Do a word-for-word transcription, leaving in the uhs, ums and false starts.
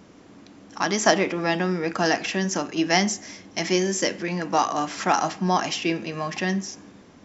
are they subject to random recollections of events and faces that bring about a flood of more extreme emotions